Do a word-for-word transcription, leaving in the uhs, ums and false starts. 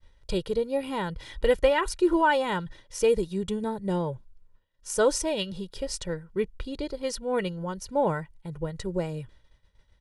Take it in your hand, but if they ask you who I am, say that you do not know." So saying, he kissed her, repeated his warning once more, and went away.